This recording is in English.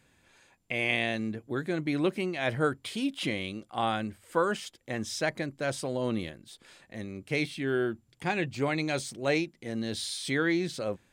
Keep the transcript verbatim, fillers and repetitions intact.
And we're going to be looking at her teaching on First and Second Thessalonians. And in case you're kind of joining us late in this series of